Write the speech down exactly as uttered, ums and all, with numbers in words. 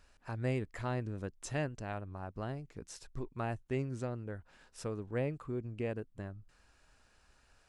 I made a kind of a tent out of my blankets to put my things under so the rain couldn't get at them.